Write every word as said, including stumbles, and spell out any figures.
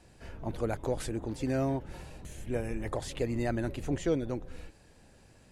entre la Corse et le continent, la, la Corsica Linea maintenant qui fonctionne. Donc